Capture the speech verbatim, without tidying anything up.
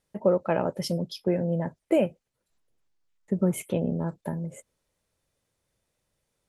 頃から私も聞くようになって、すごい好きになったんです。